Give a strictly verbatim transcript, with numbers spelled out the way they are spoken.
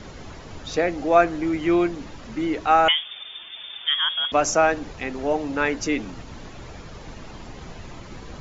Shen Guan Liu Yun, B R Vasan, and Wong Nai Chin.